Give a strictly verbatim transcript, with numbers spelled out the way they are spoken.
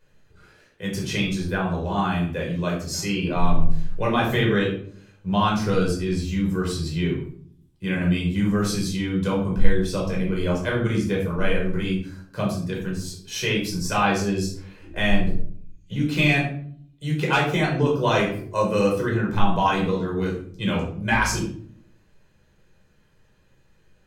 into changes down the line that you'd like to see. Um, one of my favorite mantras is you versus you. You know what I mean? You versus you. Don't compare yourself to anybody else. Everybody's different, right? Everybody comes in different shapes and sizes, and you can't, you can, I can't look like of a three hundred pound bodybuilder with, you know, massive